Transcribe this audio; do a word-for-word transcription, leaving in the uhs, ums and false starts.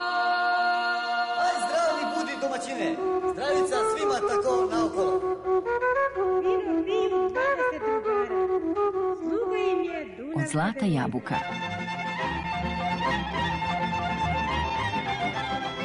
Aj zdravi budi domaćine, zdravica svima tako naokolo. Vino piju dvadeset drugara, sluga im je Dunav. Od Zlata jabuka.